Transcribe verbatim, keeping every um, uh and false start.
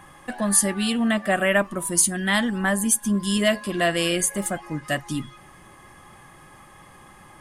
concebir una carrera profesional más distinguida que la de este facultativo.